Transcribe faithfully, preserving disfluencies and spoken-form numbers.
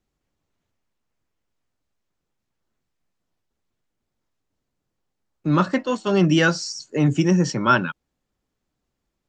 Más que todo son en días, en fines de semana.